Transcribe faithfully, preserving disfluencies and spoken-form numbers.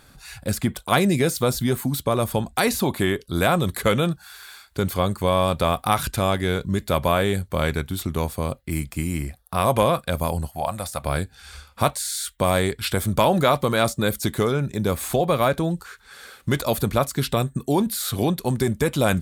Es gibt einiges, was wir Fußballer vom Eishockey lernen können, denn Frank war da acht Tage mit dabei bei der Düsseldorfer E G. Aber er war auch noch woanders dabei, hat bei Steffen Baumgart beim ersten F C Köln in der Vorbereitung mit auf dem Platz gestanden und rund um den Deadline